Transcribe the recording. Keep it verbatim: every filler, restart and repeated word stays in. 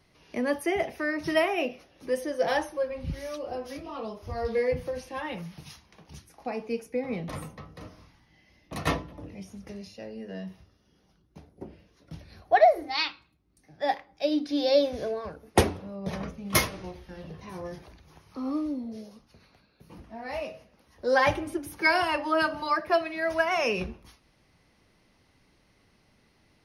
And that's it for today. This is us living through a remodel for our very first time. It's quite the experience. Grayson's going to show you the... What is that? The A G A alarm. Oh, everything is available for the power. Oh. All right. Like and subscribe. We'll have more coming your way.